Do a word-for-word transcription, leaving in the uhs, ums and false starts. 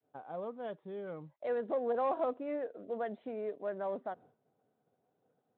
I love that too. It was a little hokey when she when Melisandre